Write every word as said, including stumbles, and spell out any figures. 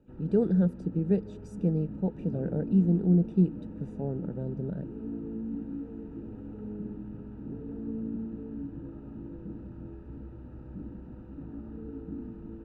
You don't have to be rich, skinny, popular, or even own a cape to perform a random act.